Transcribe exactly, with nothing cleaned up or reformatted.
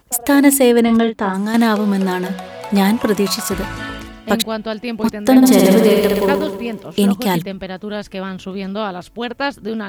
അടിസ്ഥാന സേവനങ്ങൾ താങ്ങാനാവുമെന്നാണ് ഞാൻ പ്രതീക്ഷിച്ചത്. മൊത്തം ചെലവ് കേട്ടപ്പോൾ എനിക്ക്